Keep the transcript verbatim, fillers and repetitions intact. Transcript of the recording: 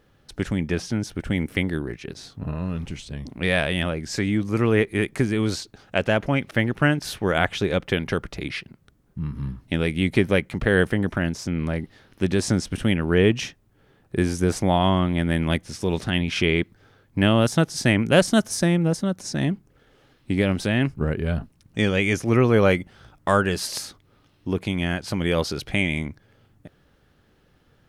It's between distance, between finger ridges. Oh, interesting. Yeah, you know, like, so you literally, because it, it was, at that point, fingerprints were actually up to interpretation. Mm-hmm. You know, like, you could, like, compare fingerprints and, like, the distance between a ridge is this long and then, like, this little tiny shape. No, that's not the same. That's not the same. That's not the same. You get what I'm saying? Right, yeah. Yeah, like, it's literally like artists looking at somebody else's painting